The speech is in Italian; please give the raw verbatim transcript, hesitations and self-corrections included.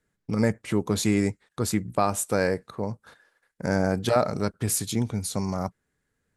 non è più così, così vasta, ecco. Eh, già la P S cinque, insomma,